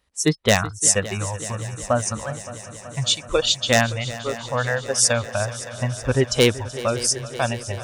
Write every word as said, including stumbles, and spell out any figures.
"Sit down," said the old woman pleasantly, and she pushed Jem into a corner of the sofa and put a table close in front of him.